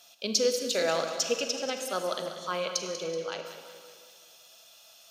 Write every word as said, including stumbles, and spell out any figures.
into this material, take it to the next level, and apply it to your daily life.